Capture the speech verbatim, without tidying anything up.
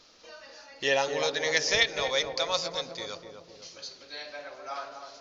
Y el ángulo tiene que ser noventa más setenta y dos.